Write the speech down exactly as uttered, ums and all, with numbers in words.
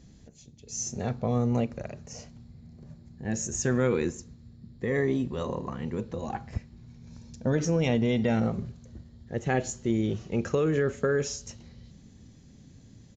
That should just snap on like that. As the servo is very well aligned with the lock. Originally I did um, attach the enclosure first